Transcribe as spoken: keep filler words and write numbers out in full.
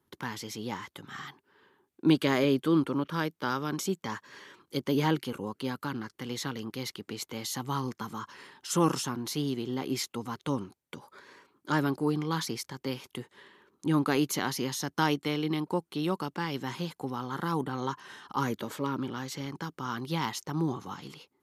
pääsisi jäähtymään, mikä ei tuntunut haittaavan sitä, että jälkiruokia kannatteli salin keskipisteessä valtava, sorsan siivillä istuva tonttu, aivan kuin lasista tehty, jonka itse asiassa taiteellinen kokki joka päivä hehkuvalla raudalla aito flaamilaiseen tapaan jäästä muovaili.